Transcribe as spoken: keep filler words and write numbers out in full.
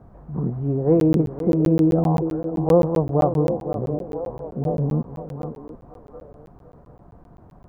Vous irez essayer en revoir.